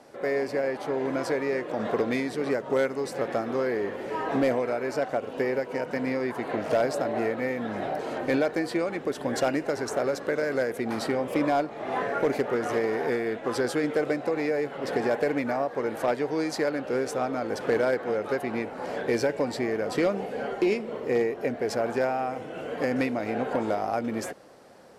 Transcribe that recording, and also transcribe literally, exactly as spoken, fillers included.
P S ha hecho una serie de compromisos y acuerdos tratando de mejorar esa cartera que ha tenido dificultades también en, en la atención, y pues con Sanitas está a la espera de la definición final, porque pues de, eh, el proceso de interventoría pues que ya terminaba por el fallo judicial, entonces estaban a la espera de poder definir esa consideración y eh, empezar ya, eh, me imagino, con la administración.